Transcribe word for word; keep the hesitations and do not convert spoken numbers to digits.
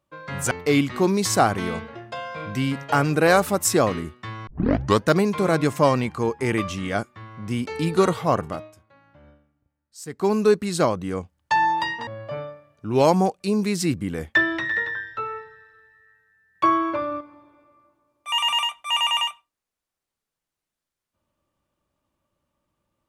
e il commissario di Andrea Fazioli. Adattamento radiofonico e regia di Igor Horvat. Secondo episodio. L'uomo invisibile.